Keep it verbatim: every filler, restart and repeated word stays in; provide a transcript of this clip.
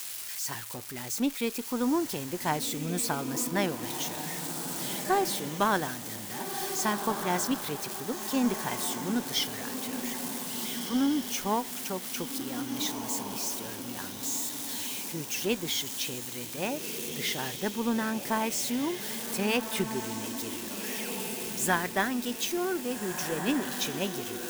Sarkoplazmik retikulumun kendi kalsiyumunu salmasına yol açıyor. Kalsiyum bağlandığında sarkoplazmik retikulum kendi kalsiyumunu dışarı atıyor. Bunun çok çok çok iyi anlaşılmasını istiyorum yalnız. Hücre dışı çevrede dışarıda bulunan kalsiyum T tübülüne giriyor. Zardan geçiyor ve hücrenin içine giriyor.